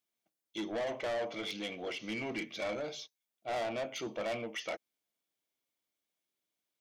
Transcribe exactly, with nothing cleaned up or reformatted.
Igual que altres llengües minoritzades, ha anat superant obstacles.